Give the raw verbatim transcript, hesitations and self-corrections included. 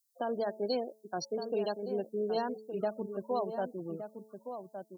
taldeak ere Gasteizko irakasle kidean irakurtzeko hautatu du.